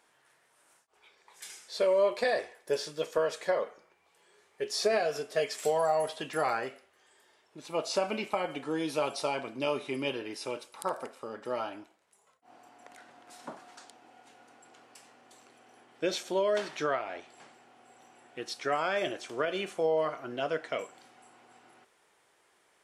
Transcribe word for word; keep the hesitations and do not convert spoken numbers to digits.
So okay, this is the first coat. It says it takes four hours to dry. It's about seventy-five degrees outside with no humidity, so it's perfect for drying. This floor is dry. It's dry and it's ready for another coat.